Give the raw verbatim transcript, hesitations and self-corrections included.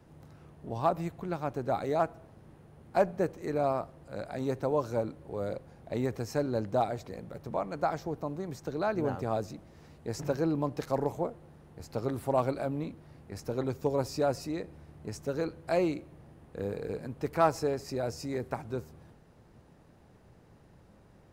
وهذه كلها تداعيات أدت إلى أن يتوغل وأن يتسلل داعش، لأن باعتبار أن داعش هو تنظيم استغلالي نعم. وانتهازي، يستغل المنطقة الرخوة، يستغل الفراغ الأمني، يستغل الثغرة السياسية، يستغل أي انتكاسة سياسية تحدث